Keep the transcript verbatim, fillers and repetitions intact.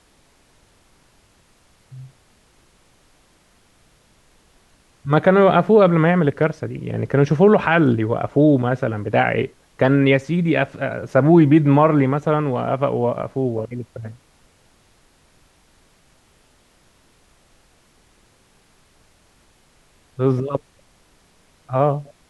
ما كانوا يوقفوه قبل ما يعمل الكارثه دي، يعني كانوا يشوفوا له حل يوقفوه مثلا بتاع ايه. كان يا سيدي أف... سابوه يبيد مارلي مثلا، وقف- وقفوه وقيل السلام. بالظبط. اه.